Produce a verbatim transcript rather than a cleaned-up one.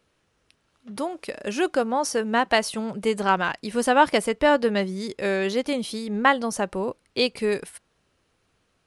Donc, je commence ma passion des dramas. Il faut savoir qu'à cette période de ma vie, euh, j'étais une fille mal dans sa peau et que